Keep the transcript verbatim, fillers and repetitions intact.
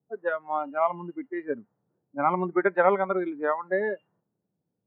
జ- మా జనాల ముందు పెట్టేశారు. జనాల ముందు పెట్టారు. జనాలకి అందరూ తెలుసు. ఏమంటే